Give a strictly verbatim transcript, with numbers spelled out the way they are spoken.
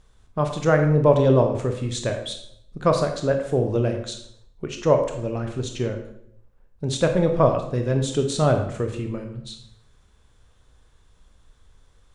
After dragging the body along for a few steps, the Cossacks let fall the legs, which dropped with a lifeless jerk, and stepping apart they then stood silent for a few moments.